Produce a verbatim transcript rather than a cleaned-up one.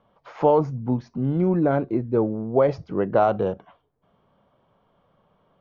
First books, Newland is the worst regarded.